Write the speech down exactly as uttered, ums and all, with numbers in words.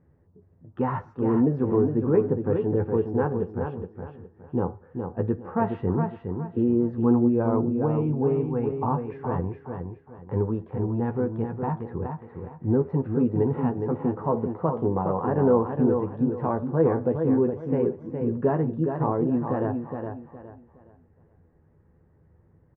ghastly and miserable is the Great Depression, therefore it's not a depression. No, no. A depression is when we are way, way, way off trend and we can never get back to it. Milton Friedman had something called the plucking model. I don't know if he was a guitar player, but he would say, you've got a guitar, you've got to